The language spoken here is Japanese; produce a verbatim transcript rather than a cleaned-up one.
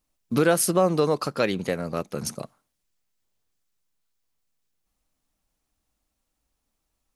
ブラスバンドの係みたいなのがあったんですか？